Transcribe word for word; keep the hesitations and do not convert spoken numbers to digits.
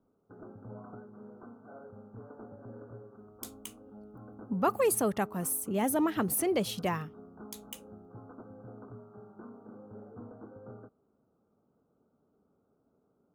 Bakwai sau takwas ya zama hamsin da shida.